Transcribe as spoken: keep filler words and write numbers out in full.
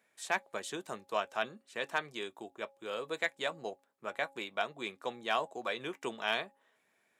Sắc và sứ thần tòa thánh sẽ tham dự cuộc gặp gỡ với các giám mục và các vị bản quyền công giáo của bảy nước Trung Á.